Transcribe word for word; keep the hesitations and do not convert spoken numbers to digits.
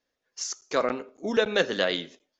Sekṛen ulamma d lɛid.